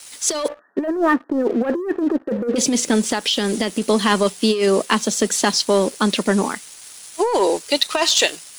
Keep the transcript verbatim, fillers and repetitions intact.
So let me ask you, what do you think is the biggest misconception that people have of you as a successful entrepreneur? Oh, good question.